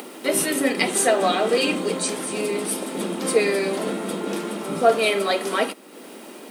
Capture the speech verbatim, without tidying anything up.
This is an X L R lead, which is used to plug in like mic